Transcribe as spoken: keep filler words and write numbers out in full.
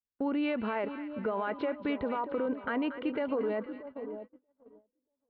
पुरये भायर गव्हाचें पीठ वापरून आनीक कितें करूं येता?